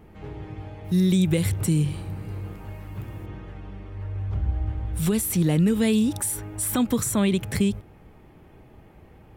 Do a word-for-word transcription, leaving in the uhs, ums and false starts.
Liberté. Voici la Nova X, cent pour cent électrique,